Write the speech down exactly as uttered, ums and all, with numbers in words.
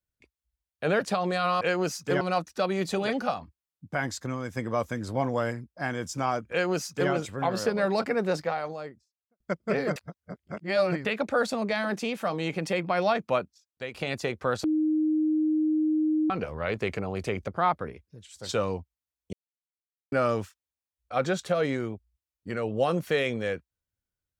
And they're telling me it was yeah. living up to W two yeah. income. Banks can only think about things one way, and it's not. It was. It was. I was sitting there looking at this guy. I'm like, dude, you know, take a personal guarantee from me. You can take my life, but they can't take personal condo, right? They can only take the property. Interesting. So, you know, I'll just tell you, you know, one thing that